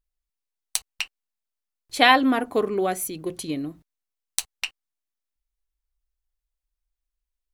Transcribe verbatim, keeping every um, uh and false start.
Chal mar kor lwasi gotieno